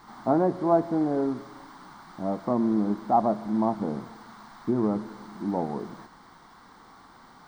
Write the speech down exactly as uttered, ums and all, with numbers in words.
Our next lesson is uh, from the Stabat Mater, Hear Us, Lord.